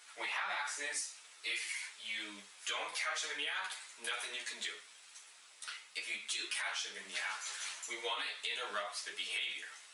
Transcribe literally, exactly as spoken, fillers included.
When we have accidents, if you don't catch them in the act, nothing you can do. If you do catch them in the act, we want to interrupt the behavior.